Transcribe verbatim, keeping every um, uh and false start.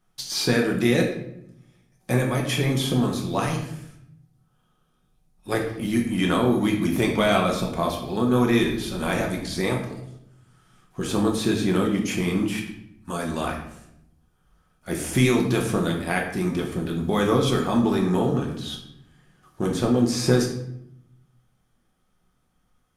said or did, and it might change someone's life. Like, you you know, we, we think, well, that's not possible. Well, no, it is. And I have examples where someone says, you know, you changed my life. I feel different, I'm acting different. And boy, those are humbling moments when someone says